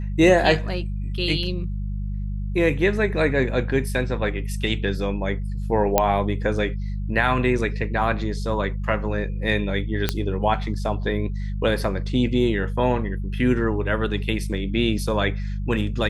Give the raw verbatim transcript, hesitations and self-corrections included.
Yeah, I, like game. It, yeah, it gives like like a, a good sense of like escapism like for a while because like nowadays like technology is so like prevalent and like you're just either watching something whether it's on the T V, your phone, your computer, whatever the case may be. So like when you like